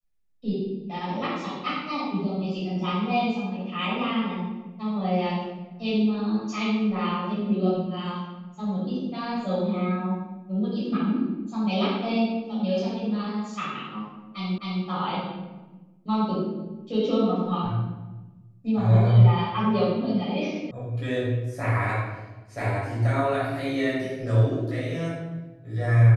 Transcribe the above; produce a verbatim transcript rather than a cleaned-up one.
thịt ờ, lắc xoạch ắt á, thì thường mình chỉ cần rán lên xong rồi thái ra này, xong rồi ờ, thêm ờ, chanh vào, thêm đường vào, xong một ít ờ, dầu hào với một ít mắm, xong rồi lắc lên, cho nhớ cho thêm ờ, sả, hành hành tỏi, ngon cực, chua chua ngọt ngọt, nhưng mà mỗi tội À, là ăn nhiều cũng hơi ngấy. ok. Xả xả thì tao lại hay ờ, thích nấu cái ờ, gà